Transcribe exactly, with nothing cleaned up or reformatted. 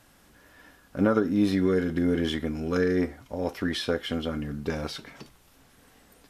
Another easy way to do it is you can lay all three sections on your desk.